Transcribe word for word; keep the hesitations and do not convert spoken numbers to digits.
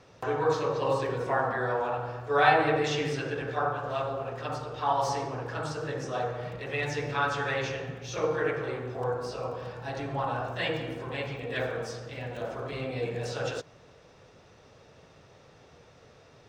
We work so closely with Farm Bureau on a variety of issues at the department level when it comes to policy, when it comes to things like advancing conservation, so critically important. So I do want to thank you for making a difference and uh, for being a, a such a